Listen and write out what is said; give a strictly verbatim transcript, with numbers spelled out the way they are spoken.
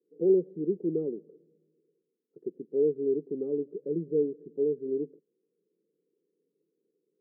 položi ruku na luk. A keď si položil ruku na luk, Elizeus si položil ruky